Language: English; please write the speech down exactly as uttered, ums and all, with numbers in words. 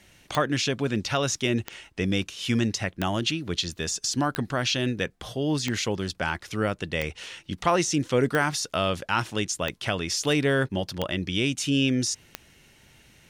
partnership with IntelliSkin. They make human technology, which is this smart compression that pulls your shoulders back throughout the day. You've probably seen photographs of athletes like Kelly Slater, multiple N B A teams.